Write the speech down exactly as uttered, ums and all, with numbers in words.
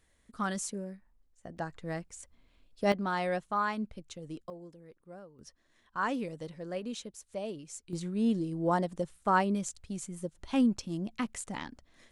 "Connoisseur," said Doctor X, "you admire a fine picture the older it grows. I hear that her ladyship's face is really one of the finest pieces of painting extant.